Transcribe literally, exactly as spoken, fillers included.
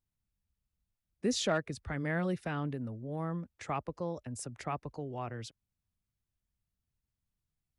This shark is primarily found in the warm, tropical, and subtropical waters